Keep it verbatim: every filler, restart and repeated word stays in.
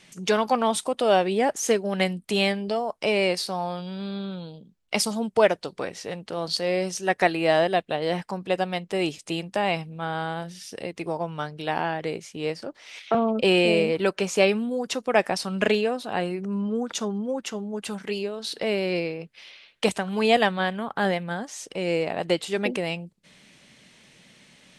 Yo no conozco todavía, según entiendo, eh, son, eso es un puerto, pues, entonces la calidad de la playa es completamente distinta, es más eh, tipo con manglares y eso. Ok. Eh, lo que sí hay mucho por acá son ríos, hay mucho, mucho, muchos ríos eh, que están muy a la mano, además. Eh, de hecho, yo me quedé en